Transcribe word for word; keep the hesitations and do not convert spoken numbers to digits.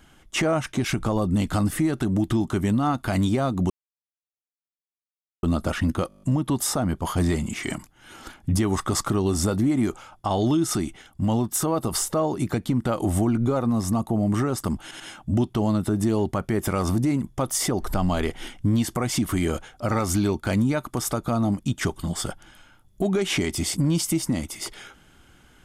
Чашки, шоколадные конфеты, бутылка вина, коньяк. Наташенька, мы тут сами похозяйничаем. Девушка скрылась за дверью, а Лысый молодцевато встал и каким-то вульгарно знакомым жестом, будто он это делал по пять раз в день, подсел к Тамаре, не спросив ее, разлил коньяк по стаканам и чокнулся. «Угощайтесь, не стесняйтесь».